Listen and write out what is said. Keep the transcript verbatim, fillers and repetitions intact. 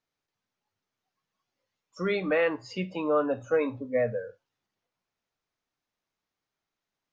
Three men sitting on a train together.